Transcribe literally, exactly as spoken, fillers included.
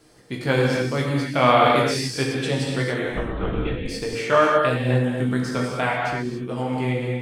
Because like uh, it's it's a chance to break out your comfort zone. You get to stay sharp, and then you can bring stuff back to the home game